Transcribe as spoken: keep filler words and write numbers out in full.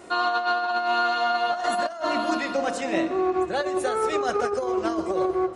Zdravi budi domaćine, zdravica svima tako naokolo.